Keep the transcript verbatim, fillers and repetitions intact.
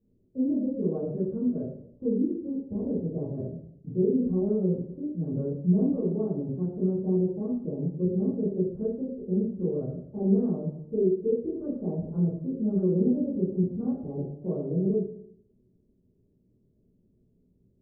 Individualize your comfort so you sleep better together. J D Power ranked Sleep Number number one in customer satisfaction with mattresses purchased in-store. And now, save fifty percent on the Sleep Number limited edition smart bed for a limited